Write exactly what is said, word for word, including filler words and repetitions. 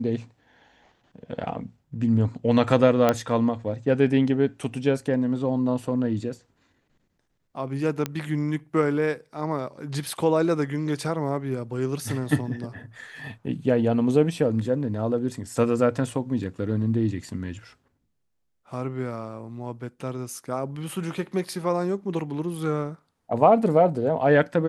değil. Ya, bilmiyorum. Ona kadar da aç kalmak var. Ya dediğin gibi tutacağız kendimizi, ondan sonra yiyeceğiz. Abi ya da bir günlük böyle ama cips kolayla da gün geçer mi abi ya? Bayılırsın en sonunda. Ya yanımıza bir şey almayacaksın da ne alabilirsin? Sada zaten sokmayacaklar. Önünde yiyeceksin mecbur. Harbi ya, o muhabbetler de sık. Abi bir sucuk ekmekçi falan yok mudur, buluruz ya. Ha, vardır vardır ya. Ayakta